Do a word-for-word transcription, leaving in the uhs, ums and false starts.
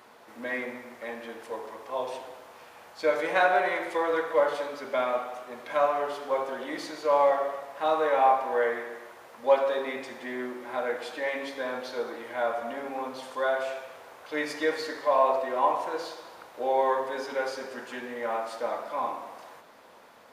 main engine for propulsion. So if you have any further questions about impellers, what their uses are, how they operate, what they need to do, how to exchange them so that you have new ones fresh, please give us a call at the office or visit us at Virginia Yachts dot com.